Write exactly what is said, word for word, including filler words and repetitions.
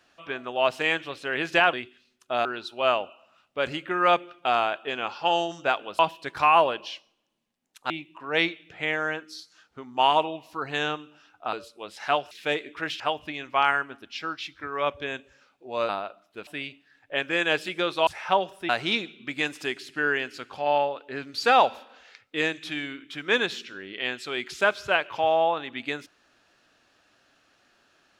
in the Los Angeles area. His dad uh, as well. But he grew up uh, in a home that was off to college. Great parents who modeled for him uh, was, was health, faith, Christian, healthy environment. The church he grew up in was uh, healthy. And then as he goes off healthy, uh, he begins to experience a call himself into to ministry. And so he accepts that call and he begins